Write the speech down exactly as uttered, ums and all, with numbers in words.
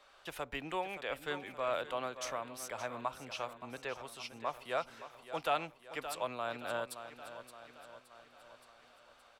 Verbindung, der Film über Donald Trumps geheime Machenschaften mit der russischen Mafia. Und dann gibt's online äh,